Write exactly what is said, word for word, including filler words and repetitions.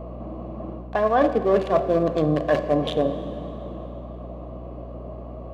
I want to go shopping in Ascension.